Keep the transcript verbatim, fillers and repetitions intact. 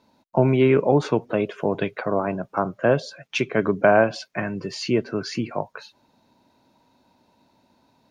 O'Meal also played for the Carolina Panthers, Chicago Bears, and the Seattle Seahawks.